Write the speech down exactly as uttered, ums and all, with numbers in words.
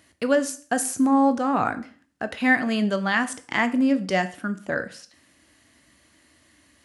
It was a small dog, apparently in the last agony of death from thirst.